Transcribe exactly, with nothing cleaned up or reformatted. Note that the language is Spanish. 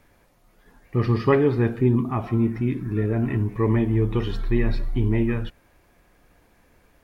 Los usuarios de Film Affinity le dan en promedio dos estrellas y media.